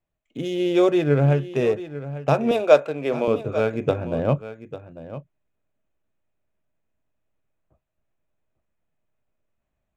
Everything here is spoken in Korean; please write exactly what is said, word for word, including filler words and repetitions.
이 요리를 할 이 때 요리를 할 때 당면 같은 게 뭐 당면 같은 들어가기도 게 뭐 하나요? 들어가기도 하나요?